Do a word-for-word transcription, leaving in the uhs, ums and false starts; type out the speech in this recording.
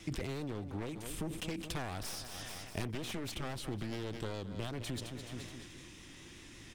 annual Great Fruitcake Toss, and this year's toss will be at uh, Manitou